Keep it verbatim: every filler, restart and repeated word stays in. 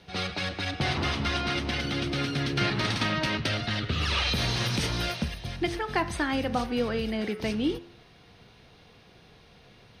ในក្នុងការផ្សាយរបស់ วี អូ เอ នៅរាត្រីនេះ